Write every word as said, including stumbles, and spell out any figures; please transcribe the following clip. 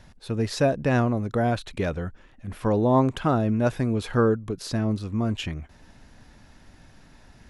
So they sat down on the grass together, and for a long time nothing was heard but sounds of munching.